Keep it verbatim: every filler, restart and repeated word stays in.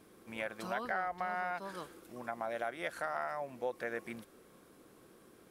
Mierda, una cama, todo, todo. Una madera vieja, un bote de pintura.